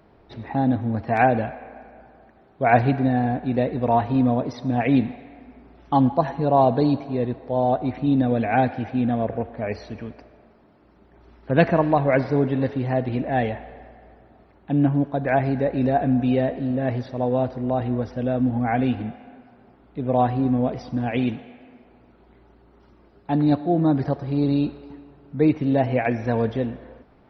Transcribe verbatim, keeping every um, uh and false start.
سبحانه وتعالى: وعهدنا إلى إبراهيم وإسماعيل أن طهرا بيتي للطائفين والعاكفين والركع السجود. فذكر الله عز وجل في هذه الآية أنه قد عهد إلى أنبياء الله صلوات الله وسلامه عليهم إبراهيم وإسماعيل أن يقوم بتطهير بيت الله عز وجل